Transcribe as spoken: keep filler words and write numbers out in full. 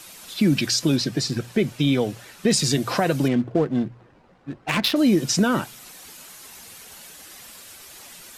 huge exclusive. This is a big deal. This is incredibly important. Actually, it's not.